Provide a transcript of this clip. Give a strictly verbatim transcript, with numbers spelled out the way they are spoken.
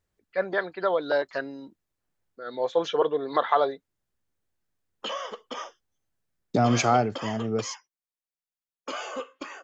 كان بيعمل كده ولا كان ما ما وصلش برضو للمرحله دي؟ يعني مش عارف يعني، بس